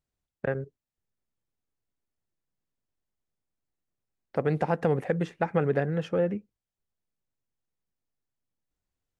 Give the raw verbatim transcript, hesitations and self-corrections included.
فاهم. طب انت حتى ما بتحبش اللحمه المدهنه شويه دي؟